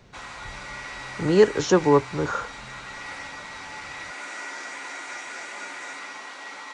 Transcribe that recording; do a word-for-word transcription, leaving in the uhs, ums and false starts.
мир животных